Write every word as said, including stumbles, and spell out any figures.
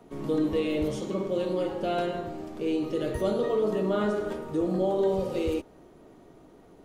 donde nosotros podemos estar eh, interactuando con los demás de un modo eh,